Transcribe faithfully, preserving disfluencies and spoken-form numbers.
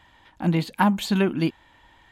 and is absolutely